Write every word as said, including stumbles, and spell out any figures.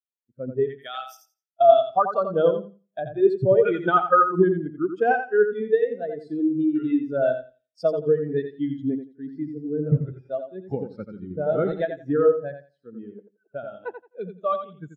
because David Goss, uh, parts unknown at this point. We have not heard from him in the group chat for a few days. I assume he is uh, celebrating that huge Knicks preseason win over the Celtics. Of course, that's what he was doing. I got zero texts from you. Uh, talking to